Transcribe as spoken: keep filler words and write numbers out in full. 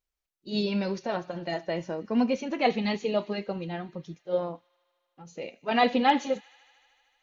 y me gusta bastante hasta eso. Como que siento que al final sí lo pude combinar un poquito, no sé. Bueno, al final sí es.